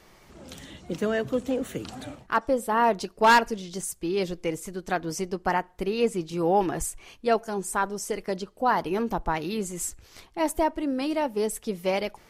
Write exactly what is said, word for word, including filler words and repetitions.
Então é o que eu tenho feito. Apesar de Quarto de Despejo ter sido traduzido para treze idiomas e alcançado cerca de quarenta países, esta é a primeira vez que Vera é